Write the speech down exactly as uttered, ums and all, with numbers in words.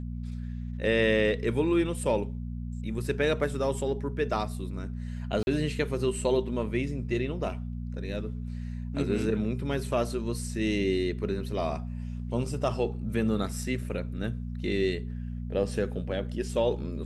é, evoluir no solo. E você pega pra estudar o solo por pedaços, né? Às vezes a gente quer fazer o solo de uma vez inteira e não dá, tá ligado? Às uhum. vezes é muito mais fácil você, por exemplo, sei lá, quando você tá vendo na cifra, né? Que pra você acompanhar, porque solo,